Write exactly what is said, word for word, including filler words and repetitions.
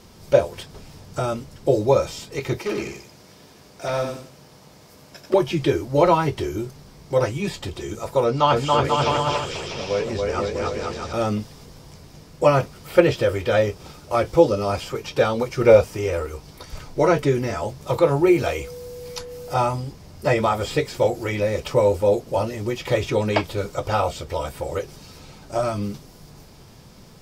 belt, um, or worse, it could kill you. Um, what do you do? What I do, what I used to do, I've got a knife, knife, knife, knife, where it is now. Um, when I finished every day, I'd pull the knife switch down, which would earth the aerial. What I do now, I've got a relay. Um, now you might have a six volt relay, a twelve volt one, in which case you'll need to, a power supply for it. Um,